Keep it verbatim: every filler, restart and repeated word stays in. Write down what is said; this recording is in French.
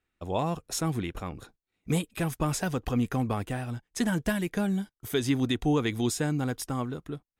avoir sans vous les prendre. Mais quand vous pensez à votre premier compte bancaire, tu sais, dans le temps à l'école, là, vous faisiez vos dépôts avec vos scènes dans la petite enveloppe. Là.